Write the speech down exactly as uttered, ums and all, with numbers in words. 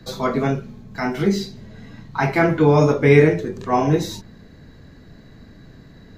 forty-one countries. I come to all the parents with promise.